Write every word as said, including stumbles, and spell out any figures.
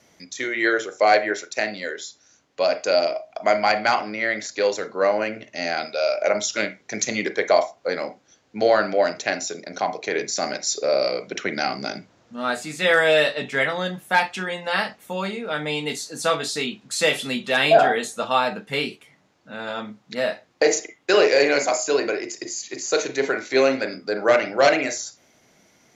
in two years or five years or ten years. But uh, my, my mountaineering skills are growing, and uh, and I'm just going to continue to pick off, you know, more and more intense and, and complicated summits uh, between now and then. Nice. Is there an adrenaline factor in that for you? I mean, it's it's obviously exceptionally dangerous yeah. the higher the peak. Um, yeah. It's silly, you know. It's not silly, but it's it's it's such a different feeling than than running. Running is